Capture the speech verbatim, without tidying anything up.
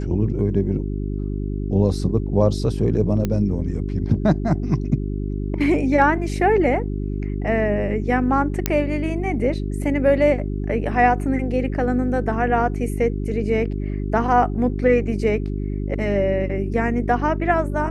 olur. Öyle bir olasılık varsa söyle bana, ben de onu yapayım. Yani şöyle, e, ya mantık evliliği nedir? Seni böyle e, hayatının geri kalanında daha rahat hissettirecek, daha mutlu edecek, e, yani daha biraz daha